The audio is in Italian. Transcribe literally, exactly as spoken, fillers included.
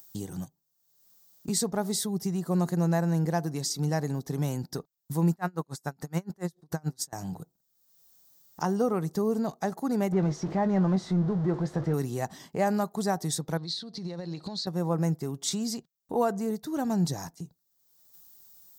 I sopravvissuti dicono che non erano in grado di assimilare il nutrimento, vomitando costantemente e sputando sangue. Al loro ritorno, alcuni media messicani hanno messo in dubbio questa teoria e hanno accusato i sopravvissuti di averli consapevolmente uccisi o addirittura mangiati.